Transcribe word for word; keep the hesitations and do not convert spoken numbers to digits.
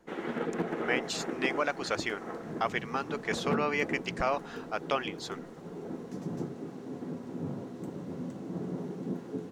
Mensch negó la acusación, afirmando que solo había criticado a Tomlinson.